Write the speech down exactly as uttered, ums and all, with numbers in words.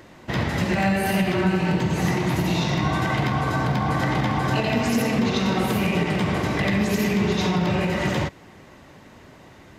Every single job there, every single job there.